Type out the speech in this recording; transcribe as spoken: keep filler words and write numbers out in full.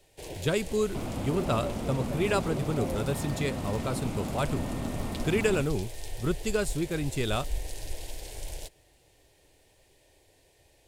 జైపూర్ యువత తమ క్రీడా ప్రతిభను ప్రదర్శించే అవకాశంతో పాటు క్రీడలను వృత్తిగా స్వీకరించేలా